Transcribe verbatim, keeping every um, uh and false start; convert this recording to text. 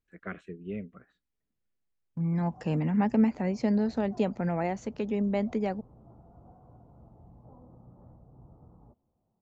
secarse bien, pues. No, ok, menos mal que me está diciendo eso el tiempo. No vaya a ser que yo invente y hago